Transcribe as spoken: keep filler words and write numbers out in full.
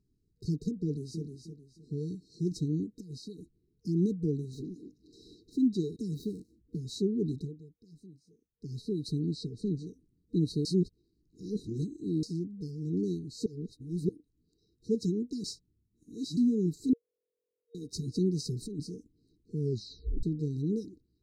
它可玻璃质和合成代谢 anabolism， 分解代谢，把食物里头的大分子打碎成小分子，并且是而反以使把人类小成分合成代谢，利用分产生的小分子和这个能量